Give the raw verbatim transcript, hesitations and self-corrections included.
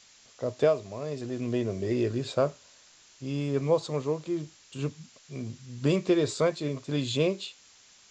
Até as mães ali no meio no meio ali, sabe? E, nossa, é um jogo que ju- bem interessante, inteligente